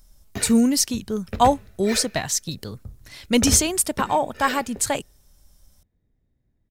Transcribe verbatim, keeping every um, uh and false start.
Tuneskibet og Osebergskibet. Men de seneste par år, der har de tre